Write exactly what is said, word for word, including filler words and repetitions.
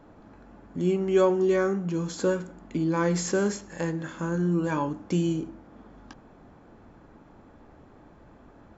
Lim Yong Liang Joseph Elias and Han Lao DA